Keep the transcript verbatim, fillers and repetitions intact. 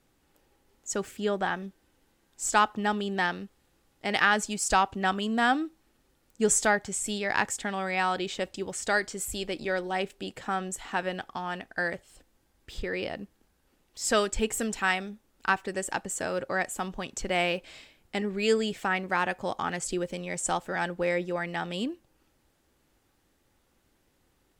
So feel them. Stop numbing them. And as you stop numbing them, you'll start to see your external reality shift. You will start to see that your life becomes heaven on earth, period. So take some time after this episode or at some point today and really find radical honesty within yourself around where you are numbing.